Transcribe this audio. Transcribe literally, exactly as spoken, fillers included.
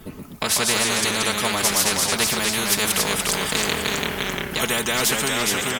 Og så det andet, det er noget, der kommer af sig selv, og det kan man nyde til efteråret. Øh, ja. Og der, der er selvfølgelig